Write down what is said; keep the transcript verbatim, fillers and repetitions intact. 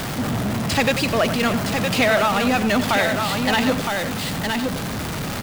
type of people, like you don't type of care at all, you have no heart, and I hope, and I hope